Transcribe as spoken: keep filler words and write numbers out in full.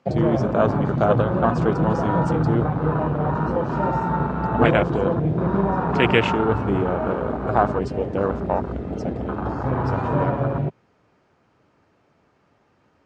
two, he's a thousand meter paddler, concentrates mostly on C two. I might have to take issue with the, uh, the, the halfway split there with Paul in the second section there.